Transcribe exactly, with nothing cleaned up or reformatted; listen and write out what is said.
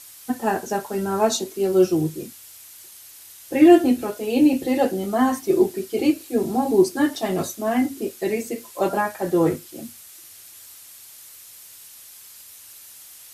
za kojima vaše tijelo žudi. Prirodni proteini i prirodne masti u pikiritiju mogu značajno smanjiti rizik od raka dojke.